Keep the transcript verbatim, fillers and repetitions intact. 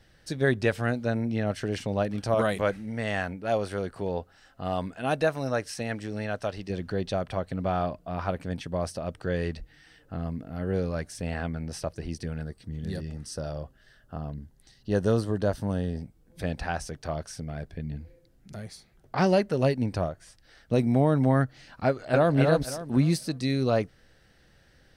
It's very different than, you know, traditional lightning talk, right. but man, that was really cool. Um, and I definitely liked Sam Julian. I thought he did a great job talking about uh, how to convince your boss to upgrade. Um, I really like Sam and the stuff that he's doing in the community. Yep. And so, um, yeah, those were definitely fantastic talks in my opinion. Nice. I like the lightning talks. Like more and more, I, at, our meetups, at our meetups, we used to do like